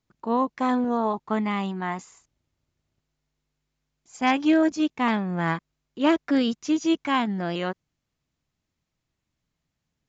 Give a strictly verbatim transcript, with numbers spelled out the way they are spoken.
交換を行います。作業時間は約いちじかんの予定。